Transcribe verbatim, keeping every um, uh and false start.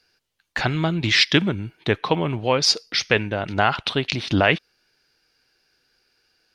Kann man die Stimmen der Common Voice Spender nachträglich leicht